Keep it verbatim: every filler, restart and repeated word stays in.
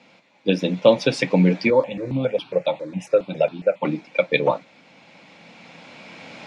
Desde entonces se convirtió en uno de los protagonistas de la vida política peruana.